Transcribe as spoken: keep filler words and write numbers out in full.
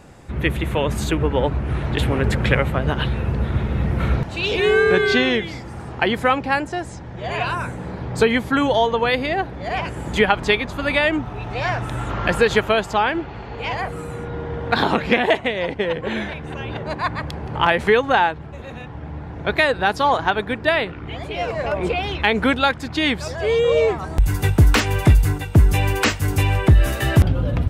fifty-fourth Super Bowl. Just wanted to clarify that. Chiefs! The Chiefs! Are you from Kansas? Yes. We are. So you flew all the way here? Yes. Do you have tickets for the game? Yes. Is this your first time? Yes. Okay. I'm really excited. I feel that. Okay, that's all. Have a good day. Thank you. Go Chiefs. And good luck to Chiefs. Go Chiefs.